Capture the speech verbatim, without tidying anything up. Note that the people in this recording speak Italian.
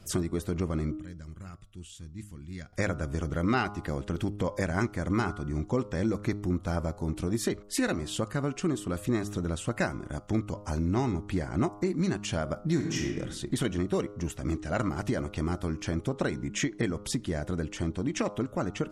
di questo giovane in preda a un raptus di follia era davvero drammatica. Oltretutto era anche armato di un coltello che puntava contro di sé. Si era messo a cavalcione sulla finestra della sua camera, appunto al nono piano, e minacciava di uccidersi. I suoi genitori, giustamente allarmati, hanno chiamato il centotredici e lo psichiatra del centodiciotto, il quale cercava